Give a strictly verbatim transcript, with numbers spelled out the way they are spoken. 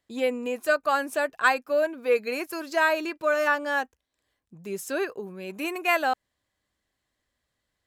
यॅन्नीचो concert आयकून वेगळीच उर्जा आयली पळय आंगांत. दिसूय उमेदीन गेलो.